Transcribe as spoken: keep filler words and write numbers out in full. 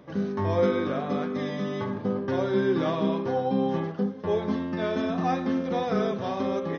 Holla hi, holla ho und ne andere mag